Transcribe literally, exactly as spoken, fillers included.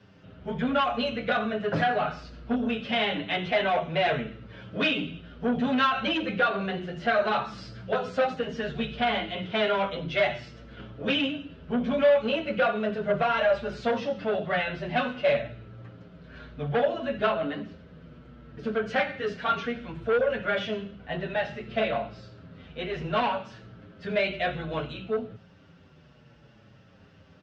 who do not need the government to tell us who we can and cannot marry. We, who do not need the government to tell us what substances we can and cannot ingest. We, who do not need the government to provide us with social programs and health care. The role of the government is to protect this country from foreign aggression and domestic chaos. It is not to make everyone equal.